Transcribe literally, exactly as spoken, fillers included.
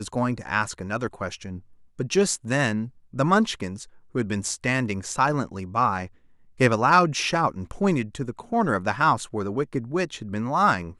was going to ask another question, but just then, the Munchkins, who had been standing silently by, gave a loud shout and pointed to the corner of the house where the Wicked Witch had been lying.